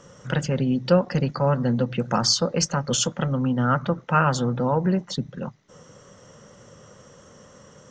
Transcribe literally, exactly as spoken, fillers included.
preferito, che ricorda il doppio passo, è stato soprannominato "paso doble triplo".